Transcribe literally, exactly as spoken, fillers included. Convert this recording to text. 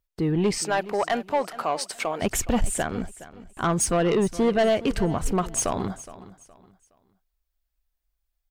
Du lyssnar på en podcast från Expressen. Ansvarig utgivare är Thomas Mattsson.